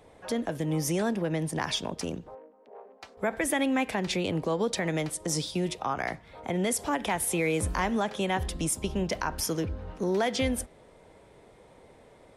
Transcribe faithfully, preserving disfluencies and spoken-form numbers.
captain of the New Zealand women's national team. Representing my country in global tournaments is a huge honor, and in this podcast series, I'm lucky enough to be speaking to absolute legends